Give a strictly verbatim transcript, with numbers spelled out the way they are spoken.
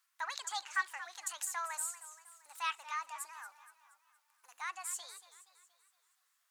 But we can take comfort, we can take solace in the fact that God does know, and that God does see.